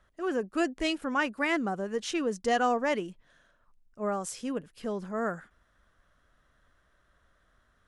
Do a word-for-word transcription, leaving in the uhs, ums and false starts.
It was a good thing for my grandmother that she was dead already, or else he would have killed her.